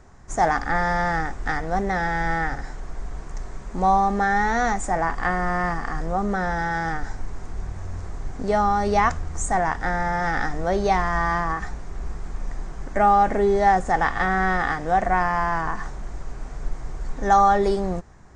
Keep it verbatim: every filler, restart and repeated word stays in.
สระอาอ่านว่านามอม้าสระอาอ่านว่ามายอยักษ์สระอาอ่านว่ายารอเรือสระอาอ่านว่ารารอลิง